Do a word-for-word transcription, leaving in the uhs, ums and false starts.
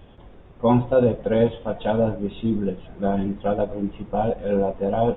Consta de tres fachadas visibles: la entrada principal, el lateral